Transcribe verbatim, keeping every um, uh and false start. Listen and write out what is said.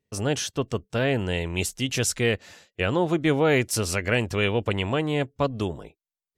знать что-то тайное, мистическое, и оно выбивается за грань твоего понимания, подумай.